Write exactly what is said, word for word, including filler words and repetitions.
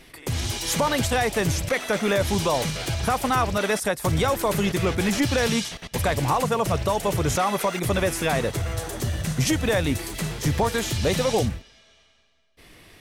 Spanningsstrijd en spectaculair voetbal. Ga vanavond naar de wedstrijd van jouw favoriete club in de Jupiler League. Of kijk om half elf naar Talpa voor de samenvattingen van de wedstrijden. Jupiler League. Supporters weten waarom.